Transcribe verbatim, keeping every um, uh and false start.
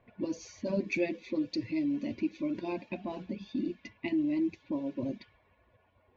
was so dreadful to him that he forgot about the heat and went forward.